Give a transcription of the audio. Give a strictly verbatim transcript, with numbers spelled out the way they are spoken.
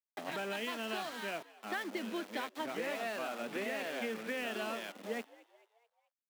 Bella jena naħseb. Tanti butta ħafna. Vera, vera. Jekk vera, jekk